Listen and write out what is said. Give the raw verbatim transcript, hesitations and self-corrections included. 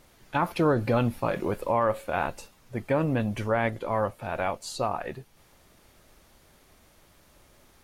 After a gunfight with Arafat, the gunmen dragged Arafat outside.